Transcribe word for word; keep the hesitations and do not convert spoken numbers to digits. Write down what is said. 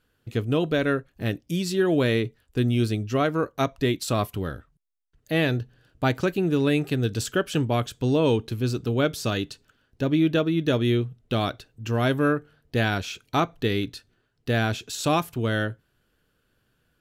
Think of no better and easier way than using driver update software. And by clicking the link in the description box below to visit the website w w w dot driver dash update dash software